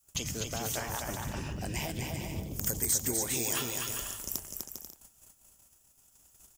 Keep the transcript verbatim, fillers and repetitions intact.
is about to happen, and head for this door here.